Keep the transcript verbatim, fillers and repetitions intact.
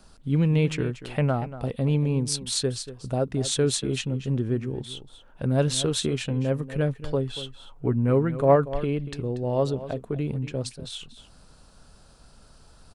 Human nature cannot by any means subsist without the association of individuals, and that association never could have place were no regard paid to the laws of equity and justice.